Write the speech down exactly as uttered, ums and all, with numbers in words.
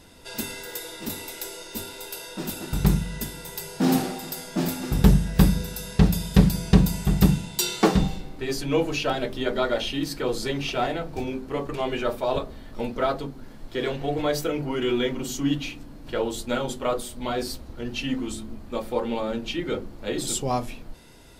Tem esse novo China aqui, H H X, que é o Zen China, como o próprio nome já fala, é um prato que ele é um pouco mais tranquilo, ele lembra o Sweet, que é os, né, os pratos mais antigos da fórmula antiga, é isso? Suave.